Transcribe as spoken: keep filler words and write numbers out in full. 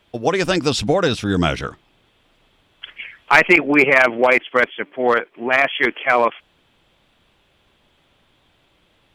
What do you think the support is for your measure? I think we have widespread support. Last year, California